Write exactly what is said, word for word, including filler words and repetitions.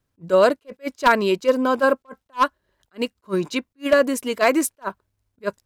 दर खेपे चानयेचेर नदर पडटा आनी खंयची पिडा दिसली काय दिसता. व्यक्ती